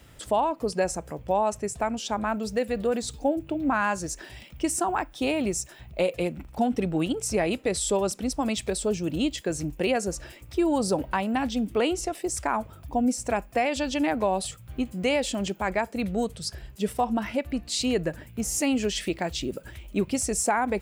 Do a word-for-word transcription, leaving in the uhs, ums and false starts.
Os focos dessa proposta estão nos chamados devedores contumazes, que são aqueles é, é, contribuintes, e aí pessoas, principalmente pessoas jurídicas, empresas, que usam a inadimplência fiscal como estratégia de negócio e deixam de pagar tributos de forma repetida e sem justificativa. E o que se sabe é